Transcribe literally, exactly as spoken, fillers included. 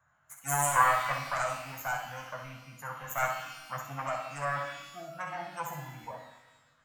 क्यों कभी पढ़ाई के साथ में, कभी टीचरों के साथ मस्ती मजाक की और उसमें कैसे भूल गया।